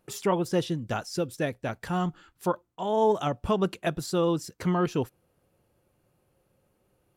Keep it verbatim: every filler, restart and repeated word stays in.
struggle session dot substack dot com for all our public episodes, commercial